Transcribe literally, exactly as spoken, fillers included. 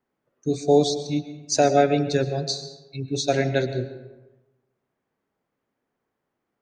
to force the surviving Germans into surrender though.